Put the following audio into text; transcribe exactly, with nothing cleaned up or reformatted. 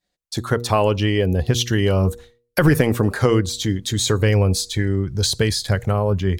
to cryptology and the history of everything from codes to, to surveillance to the space technology.